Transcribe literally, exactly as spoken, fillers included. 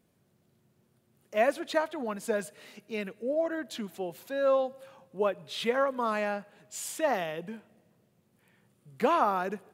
Ezra chapter one, it says, in order to fulfill what Jeremiah said, God